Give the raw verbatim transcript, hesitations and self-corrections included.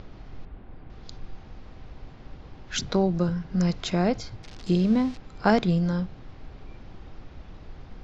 Чтобы начать, имя Арина.